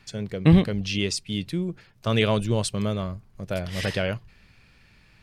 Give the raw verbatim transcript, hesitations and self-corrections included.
comme, mm-hmm. comme G S P et tout. T'en es rendu en ce moment dans, dans, ta, dans ta carrière?